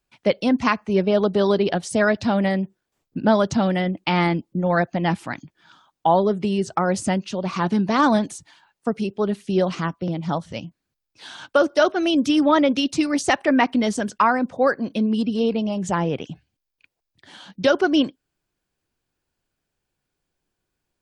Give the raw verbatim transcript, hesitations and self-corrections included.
that impact the availability of serotonin, melatonin, and norepinephrine. All of these are essential to have in balance for people to feel happy and healthy. Both dopamine D one and D two receptor mechanisms are important in mediating anxiety. Dopamine